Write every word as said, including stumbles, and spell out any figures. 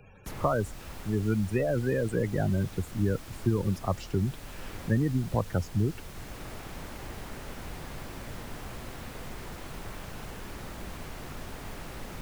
Das heißt, wir würden sehr, sehr, sehr gerne, dass ihr für uns abstimmt. Wenn ihr diesen Podcast mögt,